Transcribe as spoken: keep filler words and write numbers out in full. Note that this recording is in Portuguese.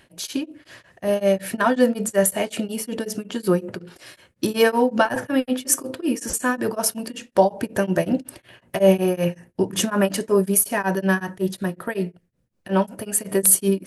É, final de dois mil e dezessete, início de dois mil e dezoito. E eu basicamente escuto isso, sabe? Eu gosto muito de pop também. É, ultimamente eu tô viciada na Tate McRae. Eu não tenho certeza se,